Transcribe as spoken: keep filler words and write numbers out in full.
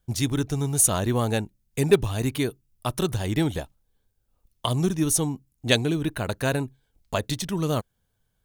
കാഞ്ചീപുരത്ത് നിന്ന് സാരി വാങ്ങാൻ എന്റെ ഭാര്യയ്ക്ക് അത്ര ധൈര്യമില്ല. അന്നൊരു ദിവസം ഞങ്ങളെ ഒരു കടക്കാരൻ പറ്റിച്ചിട്ടുള്ളതാണ്.